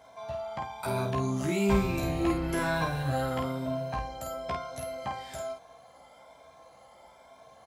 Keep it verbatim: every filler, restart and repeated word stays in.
I believe now.